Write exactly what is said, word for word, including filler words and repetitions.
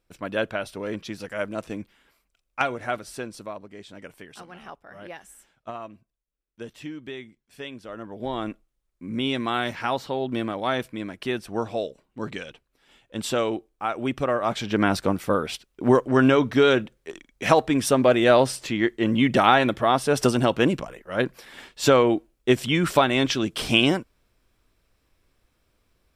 if my dad passed away and she's like, I have nothing, I would have a sense of obligation. I got to figure something out. I want to help her. Right? Yes. Um, the two big things are, number one, me and my household, me and my wife, me and my kids, we're whole. We're good. And so I, we put our oxygen mask on first. We're we're no good helping somebody else to your, and you die in the process doesn't help anybody, right? So if you financially can't,